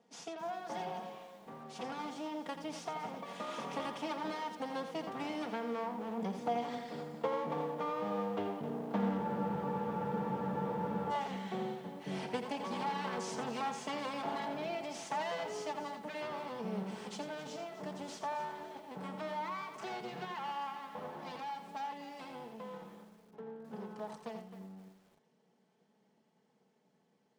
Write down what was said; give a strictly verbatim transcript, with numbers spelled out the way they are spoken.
Si rosé, j'imagine que tu sais que le kilomètre ne me fait plus vraiment d'effet. Les tequilas sont glacés, la nuit du sel sur nos plaies. J'imagine que tu sais qu'on peut rentrer du bar. Il a fallu nous porter.